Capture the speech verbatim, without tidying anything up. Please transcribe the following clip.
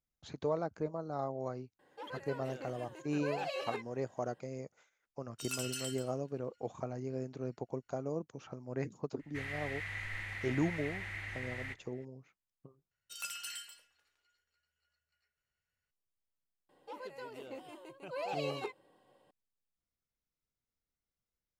Si toda la crema la hago ahí. La crema del calabacín, salmorejo, ahora que, bueno, aquí en Madrid no ha llegado, pero ojalá llegue dentro de poco el calor, pues salmorejo también hago. El humo, también hago mucho humus. Eh,